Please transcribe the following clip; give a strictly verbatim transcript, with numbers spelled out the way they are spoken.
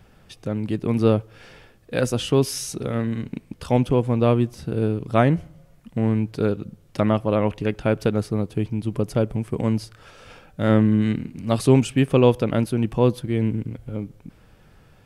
Dann geht unser erster Schuss, ähm, Traumtor von David, äh, rein und äh, danach war dann auch direkt Halbzeit. Das ist natürlich ein super Zeitpunkt für uns. Ähm, nach so einem Spielverlauf dann eins in die Pause zu gehen, äh,